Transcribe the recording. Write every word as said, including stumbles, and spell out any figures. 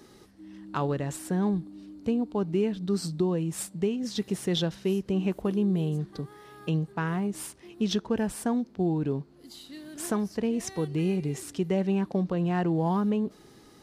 A oração tem o poder dos dois, desde que seja feita em recolhimento, em paz e de coração puro. São três poderes que devem acompanhar o homem